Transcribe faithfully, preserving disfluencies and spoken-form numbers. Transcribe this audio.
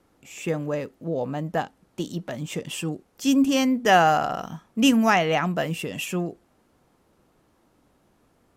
选为我们的第一本选书。今天的另外两本选书